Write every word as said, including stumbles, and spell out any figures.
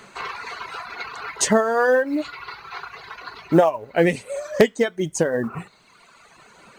Turn. No, I mean, it can't be turn.